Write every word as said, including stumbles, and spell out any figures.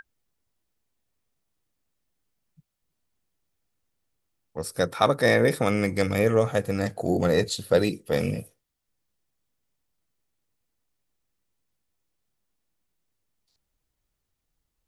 بس كانت حركة يعني رخمة إن الجماهير راحت هناك وما لقيتش فريق، فاهمني؟